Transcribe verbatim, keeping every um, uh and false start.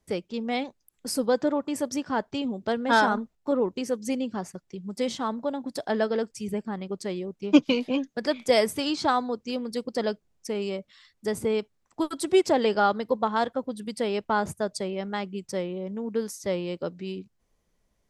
से कि मैं सुबह तो रोटी सब्जी खाती हूँ, पर मैं हाँ। शाम को रोटी सब्जी नहीं खा सकती। मुझे शाम को ना कुछ अलग अलग चीजें खाने को चाहिए होती है। मतलब जैसे ही शाम होती है मुझे कुछ अलग चाहिए। जैसे कुछ भी चलेगा, मेरे को बाहर का कुछ भी चाहिए, पास्ता चाहिए, मैगी चाहिए, नूडल्स चाहिए कभी,